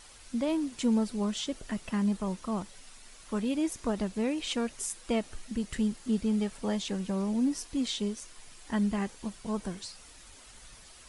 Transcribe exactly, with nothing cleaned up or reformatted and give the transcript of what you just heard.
then you must worship a cannibal god, for it is but a very short step between eating the flesh of your own species and that of others.